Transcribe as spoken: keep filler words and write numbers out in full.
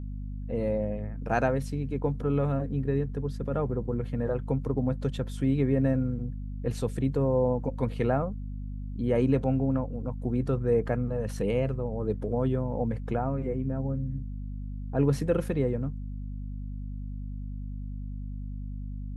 Eh, rara vez sí que compro los ingredientes por separado, pero por lo general compro como estos chap suey que vienen el sofrito co- congelado y ahí le pongo uno- unos cubitos de carne de cerdo o de pollo o mezclado y ahí me hago en... Algo así te refería yo, ¿no?